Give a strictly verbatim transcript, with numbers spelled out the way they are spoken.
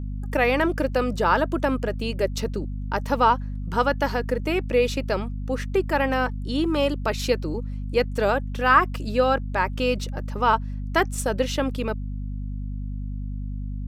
क्रयणं कृतं जालपुटं प्रति गच्छतु अथवा भवतः कृते प्रेषितं पुष्टिकरण ई मेल् पश्यतु यत्र ट्र्याक् योर् पैकेज् अथवा तत्सदृशं किमपि अस्ति।